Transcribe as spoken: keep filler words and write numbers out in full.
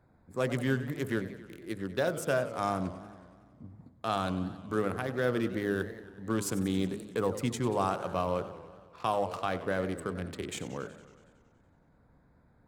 Like if you're if you're if you're dead set on on brewing high gravity beer, brew some mead. It'll teach you a lot about how high gravity fermentation works.